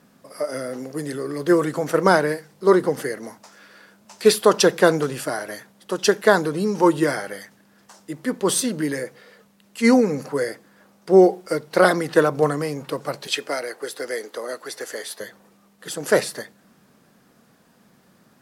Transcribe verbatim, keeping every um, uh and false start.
eh, quindi lo, lo devo riconfermare? Lo riconfermo. Che sto cercando di fare? Sto cercando di invogliare il più possibile chiunque può eh, tramite l'abbonamento partecipare a questo evento e a queste feste, che sono feste.